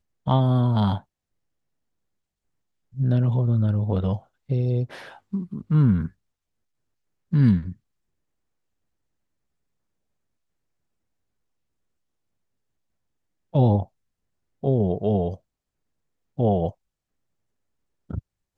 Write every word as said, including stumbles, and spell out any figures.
ああ、なるほど、なるほど。えー、うん、うん。おう、おう、おう、おう。